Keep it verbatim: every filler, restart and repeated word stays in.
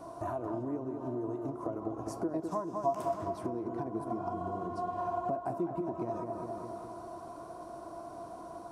I had a really, really incredible experience. It's hard to talk about. It's really, it kind of goes beyond words. But I think people get it.